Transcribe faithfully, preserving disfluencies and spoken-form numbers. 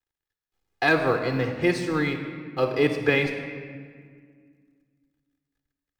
ever in the history of its base.